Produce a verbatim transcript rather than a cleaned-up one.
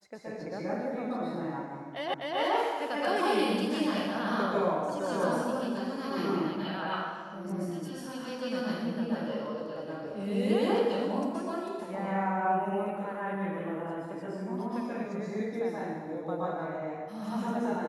かしたら違った理由かもしれない。ええだからトイレに行けないから、そうそうそう、行かないといけないから、絶対最低で行かないといけないんだよとかなんか、えーって本当に？いやー、もう行かないといけない。私、本当にじゅうきゅうさいのおばがね、母が